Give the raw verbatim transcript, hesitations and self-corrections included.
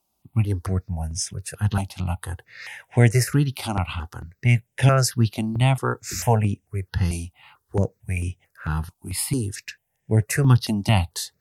really important ones, which I'd like to look at, where this really cannot happen because we can never fully repay what we have received. We're too much in debt